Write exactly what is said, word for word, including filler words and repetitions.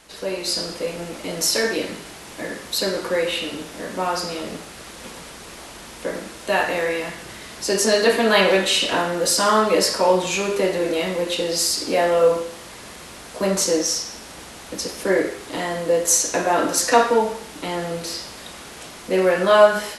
Play something in Serbian, or Serbo-Croatian, or Bosnian, from that area. So it's in a different language. Um, the song is called Žute dunje, which is yellow quinces. It's a fruit, and it's about this couple, and they were in love.